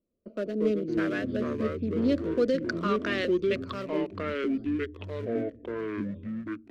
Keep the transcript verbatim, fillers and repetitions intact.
استفاده نمی‌شود و سفیدی خود کاغذ به کار